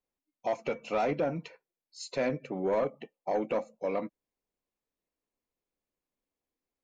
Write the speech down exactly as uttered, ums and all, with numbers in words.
After Trident, Stent worked out of Olympia.